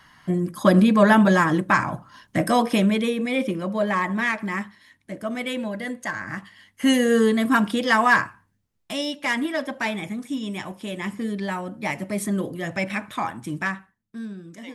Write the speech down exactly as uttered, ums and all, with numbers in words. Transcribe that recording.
เป็นคนที่โบราณโบราณหรือเปล่าแต่ก็โอเคไม่ได้ไม่ได้ถึงกับโบราณมากนะแต่ก็ไม่ได้โมเดิร์นจ๋าคือในความคิดแล้วอ่ะไอการที่เราจะไปไหนทั้งทีเนี่ยโอเคนะคือเราอยากจะไปสนุกอยากไปพักผ่อนจริงป่ะอืมก็คือ